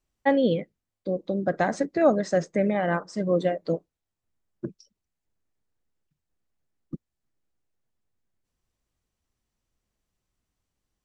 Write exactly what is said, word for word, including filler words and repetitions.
नहीं है, तो तुम बता सकते हो अगर सस्ते में आराम से हो जाए तो।